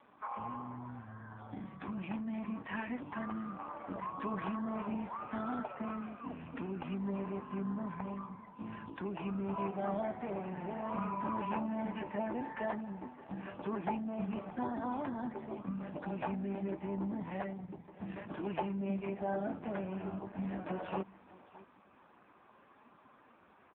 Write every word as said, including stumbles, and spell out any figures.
तू ही मेरी धड़कन, तू ही मेरी सांसें, तू ही मेरे दिन है, तू ही मेरी बातें, तू ही मेरी धड़कन, तू ही मेरी सांसें, तू ही मेरे दिन है, तू ही मेरी बातें।